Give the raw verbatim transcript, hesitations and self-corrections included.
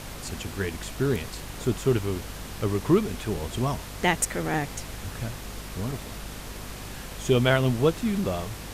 such a great experience. So it's sort of a, a recruitment tool as well. That's correct. Okay, wonderful. So Marilyn, what do you love